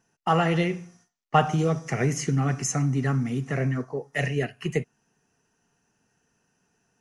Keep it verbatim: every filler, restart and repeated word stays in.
Hala ere, patioak tradizionalak izan dira Mediterraneoko herri arkitektonikoen oinarri.